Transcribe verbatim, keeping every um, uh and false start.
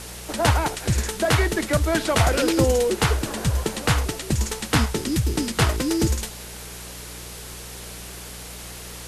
ده جدي كان بيشرب حرقتون.